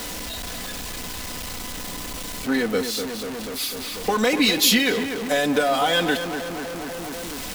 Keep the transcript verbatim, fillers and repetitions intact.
Three of us. Or maybe it's you, and uh, I understand.